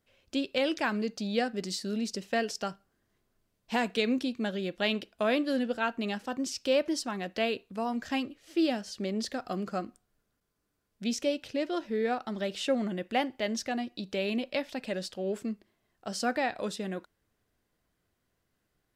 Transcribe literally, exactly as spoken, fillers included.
Det er ældgamle diger ved det sydligste Falster. Her gennemgik Marie Brink øjenvidneberetninger fra den skæbnesvangre dag, hvor omkring firs mennesker omkom. Vi skal i klippet høre om reaktionerne blandt danskerne i dagene efter katastrofen, og så gør Oceanograf